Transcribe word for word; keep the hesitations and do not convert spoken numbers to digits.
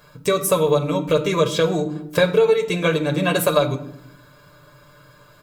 ನೃತ್ಯೋತ್ಸವವನ್ನು ಪ್ರತಿ ವರ್ಷವೂ ಫೆಬ್ರವರಿ ತಿಂಗಳಿನಲ್ಲಿ ನಡೆಸಲಾಗುತ್ತದೆ.